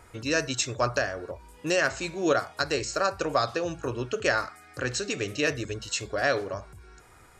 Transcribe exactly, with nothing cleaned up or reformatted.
vendita di cinquanta euro. Nella figura a destra trovate un prodotto che ha prezzo di vendita di venticinque euro.